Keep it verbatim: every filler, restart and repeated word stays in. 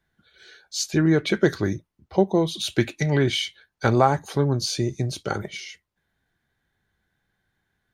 Stereotypically, Pocos speak English and lack fluency in Spanish.